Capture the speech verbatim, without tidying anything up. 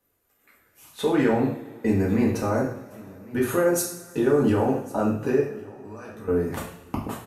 So Young, in the meantime, befriends Eun Young at the library.